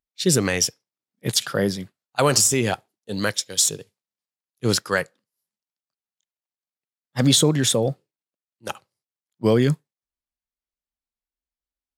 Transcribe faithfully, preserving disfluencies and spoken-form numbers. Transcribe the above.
She's amazing. It's crazy. I went to see her in Mexico City. It was great. Have you sold your soul? No. Will you?